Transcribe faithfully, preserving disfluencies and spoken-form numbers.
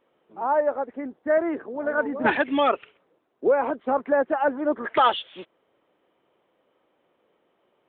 ها هي غادي كاين التاريخ هو اللي غادي يدير واحد مارس واحد شهر ثلاثة ألفين وثلاثطاش